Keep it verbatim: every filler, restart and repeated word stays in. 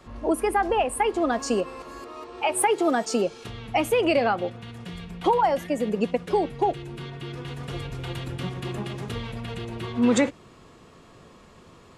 उसके साथ भी ऐसा ही होना चाहिए, ऐसा ही होना चाहिए, ऐसे ही गिरेगा वो। थू है उसकी जिंदगी पे, थू थू। मुझे